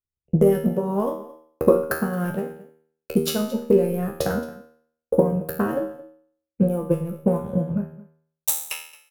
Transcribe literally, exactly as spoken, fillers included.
Dek boo pol kare kicamo ki layata kwon kal nyo bene kwon munu.